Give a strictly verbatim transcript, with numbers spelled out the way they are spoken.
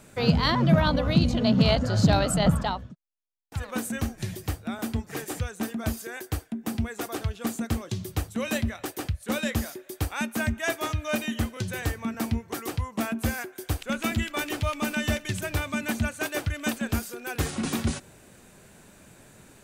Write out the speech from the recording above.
And around the region ahead to show us their stuff.